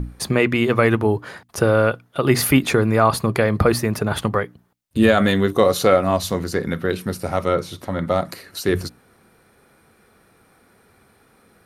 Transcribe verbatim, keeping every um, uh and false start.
may be available to at least feature in the Arsenal game post the international break? Yeah, I mean, we've got a certain Arsenal visit in the bridge. Mister Havertz is coming back. See if there's